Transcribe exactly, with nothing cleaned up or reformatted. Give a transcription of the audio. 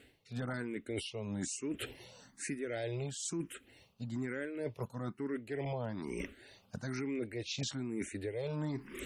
Федеральный конституционный суд, Федеральный суд и Генеральная прокуратура Германии, а также многочисленные федеральные